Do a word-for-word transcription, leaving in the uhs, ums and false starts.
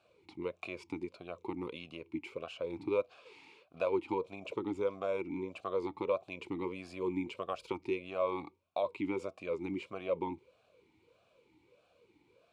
megkészteted, hogy akkor na így építs fel a sajátjudat. De hogyha ott nincs meg az ember, nincs meg az akarat, nincs meg a vízió, nincs meg a stratégia, aki vezeti, az nem ismeri a bank.